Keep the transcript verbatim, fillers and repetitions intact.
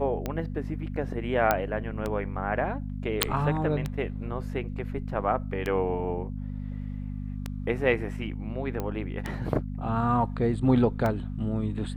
una específica sería el Año Nuevo Aymara, que exactamente ah, no sé en qué fecha va, pero ese es así, muy de Bolivia. Ah, ok, es muy local, muy de